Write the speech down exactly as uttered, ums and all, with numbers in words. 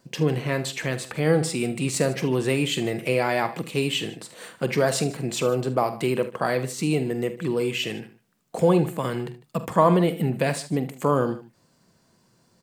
to enhance transparency and decentralization in A I applications, addressing concerns about data privacy and manipulation. CoinFund, a prominent investment firm,